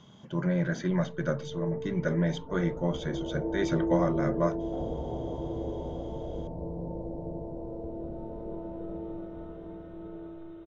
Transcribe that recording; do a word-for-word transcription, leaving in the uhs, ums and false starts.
Turniire silmas pidades olema kindel mees põhikoosseisus, et teisel kohal läheb lahti.